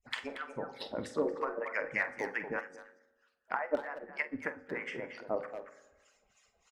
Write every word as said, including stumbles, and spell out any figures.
canceled. I'm so glad they got canceled because I had a temptation of